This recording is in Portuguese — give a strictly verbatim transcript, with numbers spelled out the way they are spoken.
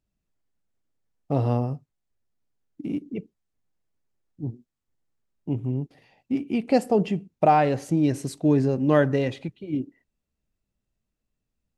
Aham. E, e- uhum. Uhum. E, e questão de praia, assim, essas coisas, Nordeste, que que...